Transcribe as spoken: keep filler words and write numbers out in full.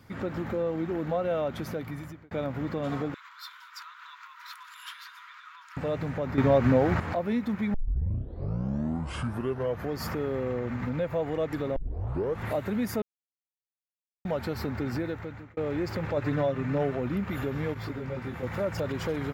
Pentru că urmarea acestei achiziții pe care am făcut-o la nivel de am cumpărat un patinoar nou. A venit un pic și vremea a fost uh, nefavorabilă la a trebuit să această întârziere pentru că este un patinoar nou olimpic de o mie opt sute de metri pătrați, are șaizeci